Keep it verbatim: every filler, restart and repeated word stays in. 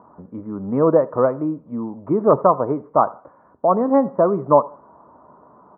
And if you nail that correctly, you give yourself a head start. But on the other hand, salary is not